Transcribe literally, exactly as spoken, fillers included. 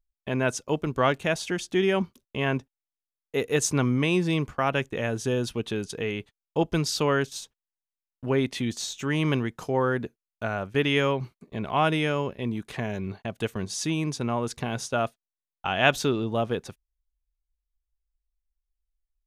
and that's Open Broadcaster Studio. And it's an amazing product as is, which is a open source way to stream and record uh, video and audio, and you can have different scenes and all this kind of stuff. I absolutely love it. It's a